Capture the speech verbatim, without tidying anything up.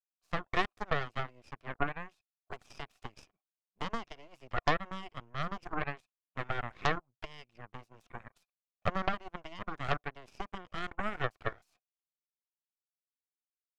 So add tomatoes out of your orders with ShipStation. They make it easy to automate and manage orders no matter how big your business grows. And they might even be able to help reduce shipping and warehouse costs.